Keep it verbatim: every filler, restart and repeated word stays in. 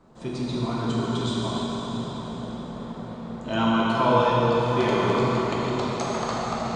fifty-two hundreds work just fine. And I'm going to call it